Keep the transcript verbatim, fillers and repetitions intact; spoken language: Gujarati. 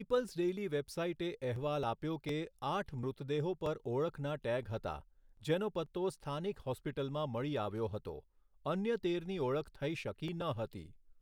પીપલ્સ ડેઈલી વેબસાઈટે અહેવાલ આપ્યો કે આઠ મૃતદેહો પર ઓળખના ટેગ હતા, જેનો પત્તો સ્થાનિક હોસ્પિટલમાં મળી આવ્યો હતો, અન્ય તેરની ઓળખ થઈ શકી ન હતી.